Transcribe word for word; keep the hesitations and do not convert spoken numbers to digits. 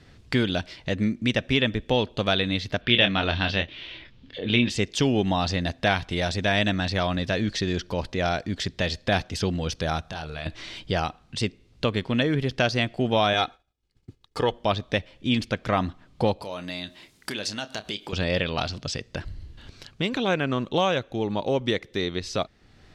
Kyllä, että mitä pidempi polttoväli, niin sitä pidemmällähän se linssit zoomaa sinne tähtiin ja sitä enemmän siellä on niitä yksityiskohtia yksittäisistä tähtisumuista ja tälleen. Ja sitten toki kun ne yhdistää siihen kuvaan ja kroppaa sitten Instagram-kokoon, niin kyllä se näyttää pikkusen erilaiselta sitten. Minkälainen on laajakulma objektiivissa?